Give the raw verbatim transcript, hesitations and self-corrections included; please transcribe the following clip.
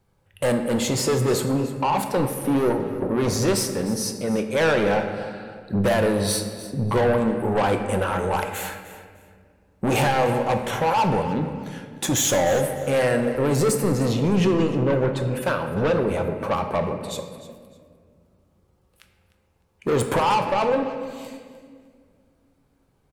And, and she says this, we often feel resistance in the area that is going right in our life. We have a problem to solve, and resistance is usually nowhere to be found when we have a problem to solve. There's a problem,